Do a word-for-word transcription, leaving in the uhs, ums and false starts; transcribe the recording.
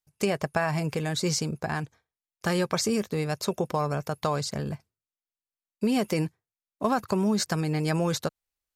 tietä päähenkilön sisimpään tai jopa siirtyivät sukupolvelta toiselle. Mietin, ovatko muistaminen ja muistot